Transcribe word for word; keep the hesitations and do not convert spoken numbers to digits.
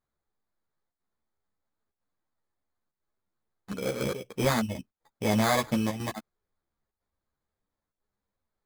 يعني يعني أعرف إن هم